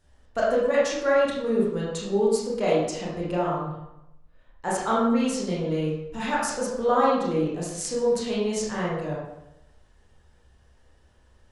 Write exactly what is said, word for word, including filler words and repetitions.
But the retrograde movement towards the gate had begun. As unreasoningly, perhaps as blindly as the simultaneous anger.